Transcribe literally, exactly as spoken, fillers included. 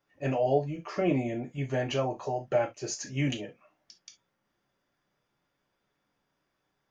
and All-Ukrainian Evangelical Baptist Union.